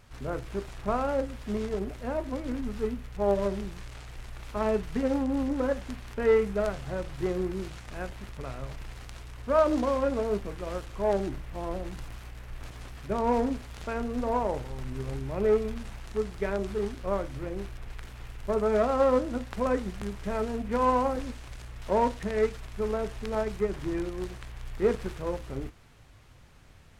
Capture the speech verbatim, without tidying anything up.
that surprised me in every form. I've been at the spade, I have been at the plow, from morn until dark on the farm. Don't spend all your money for gambling or drink, for there are the pleasures you can enjoy. Oh, take the lesson I give you, it's a token